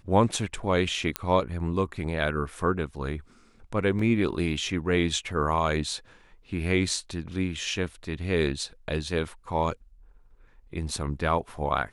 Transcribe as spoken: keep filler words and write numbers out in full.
Once or twice she caught him looking at her furtively, but immediately she raised her eyes. He hastily shifted his, as if caught in some doubtful act.